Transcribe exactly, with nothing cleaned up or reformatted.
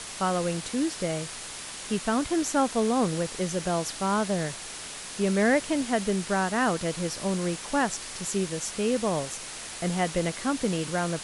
Following Tuesday, he found himself alone with Isabel's father. The American had been brought out at his own request to see the stables, and had been accompanied round the